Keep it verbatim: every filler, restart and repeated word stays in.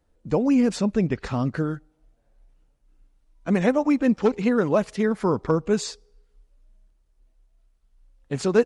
don't we have something to conquer? I mean, haven't we been put here and left here for a purpose? And so that